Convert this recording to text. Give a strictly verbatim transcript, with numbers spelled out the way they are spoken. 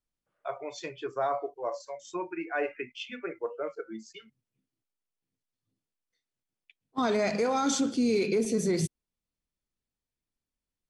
a conscientizar a população sobre a efetiva importância do ensino? Olha, eu acho que esse exercício